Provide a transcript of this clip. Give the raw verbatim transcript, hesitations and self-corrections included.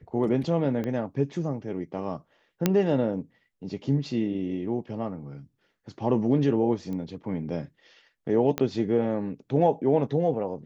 그걸 맨 처음에는 그냥 배추 상태로 있다가 흔들면은 이제 김치로 변하는 거예요. 그래서 바로 묵은지로 먹을 수 있는 제품인데 이것도 지금 동업, 요거는 동업을 하거든요.